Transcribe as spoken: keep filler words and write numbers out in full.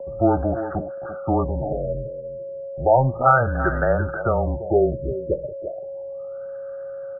Horrible sword in hand. Long time the manstone gold is set.